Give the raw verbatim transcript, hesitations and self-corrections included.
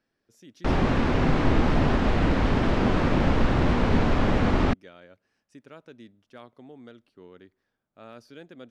Sì, ci Gaia. Si tratta di Giacomo Melchiori, uh, studente maggiore